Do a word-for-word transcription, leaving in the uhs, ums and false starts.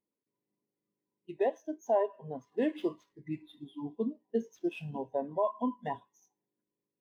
Die beste Zeit, um das Wildschutzgebiet zu besuchen, ist zwischen November und März.